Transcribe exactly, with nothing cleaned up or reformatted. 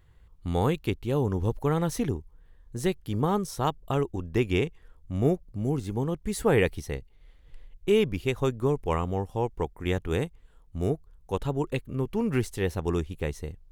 মই কেতিয়াও অনুভৱ কৰা নাছিলো যে কিমান চাপ আৰু উদ্বেগে মোক মোৰ জীৱনত পিছুৱাই ৰাখিছে। এই বিশেষজ্ঞৰ পৰামৰ্শৰ প্ৰক্ৰিয়াটোৱে মোক কথাবোৰ এক নতুন দৃষ্টিৰে চাবলৈ শিকাইছে!